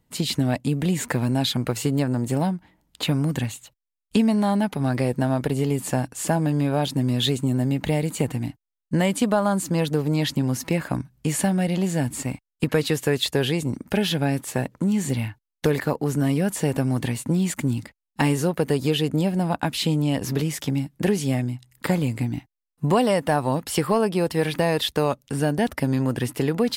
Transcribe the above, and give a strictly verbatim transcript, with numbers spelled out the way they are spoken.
практичного и близкого нашим повседневным делам, чем мудрость. Именно она помогает нам определиться с самыми важными жизненными приоритетами, найти баланс между внешним успехом и самореализацией и почувствовать, что жизнь проживается не зря. Только узнается эта мудрость не из книг, а из опыта ежедневного общения с близкими, друзьями, коллегами. Более того, психологи утверждают, что задатками мудрости любой